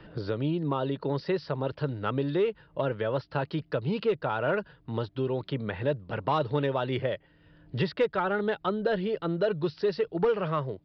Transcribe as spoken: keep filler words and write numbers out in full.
जमीन मालिकों से समर्थन न मिलने और व्यवस्था की कमी के कारण मजदूरों की मेहनत बर्बाद होने वाली है, जिसके कारण मैं अंदर ही अंदर गुस्से से उबल रहा हूं।